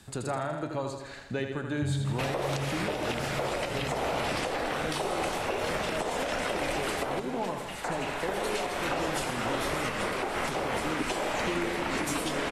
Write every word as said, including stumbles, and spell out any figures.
to time because they produce great we want to take every opportunity to produce